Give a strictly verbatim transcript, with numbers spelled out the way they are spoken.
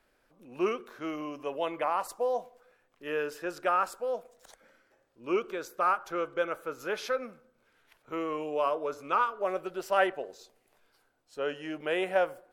Luke, who the one gospel is his gospel, Luke is thought to have been a physician who uh, was not one of the disciples. So you may have